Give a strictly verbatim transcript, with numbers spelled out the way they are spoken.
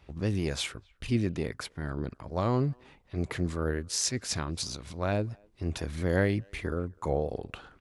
Ovidius repeated the experiment alone and converted six ounces of lead into very pure gold.